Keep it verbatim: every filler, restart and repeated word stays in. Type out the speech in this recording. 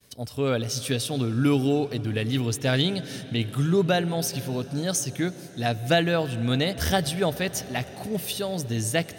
entre la situation de l'euro et de la livre sterling, mais globalement ce qu'il faut retenir, c'est que la valeur d'une monnaie traduit en fait la confiance des acteurs